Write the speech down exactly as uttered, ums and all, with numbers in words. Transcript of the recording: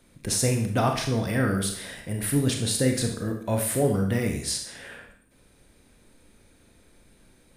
the same doctrinal errors and foolish mistakes of, of former days.